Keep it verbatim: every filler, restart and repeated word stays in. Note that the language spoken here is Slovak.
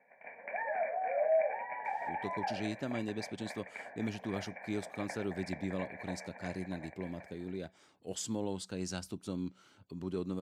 útokov, čiže je tam aj nebezpečenstvo. Vieme, že tú vašu kyjevskú kanceláriu vedie bývalá ukrajinská kariérna diplomatka Julia Osmolovská, je zástupcom, bude od